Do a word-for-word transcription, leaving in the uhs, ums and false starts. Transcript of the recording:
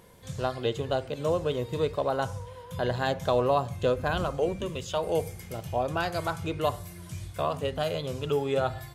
lăng để chúng ta kết nối với những thiết bị có ba lăng, hay là hai cầu loa trở kháng là bốn tới mười sáu ôm là thoải mái các bác ghép loa. Có thể thấy những cái đuôi